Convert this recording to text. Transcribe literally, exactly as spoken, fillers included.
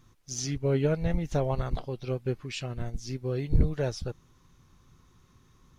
زیبایان نمی توانند خود را بپوشانند. زیبایی نور است و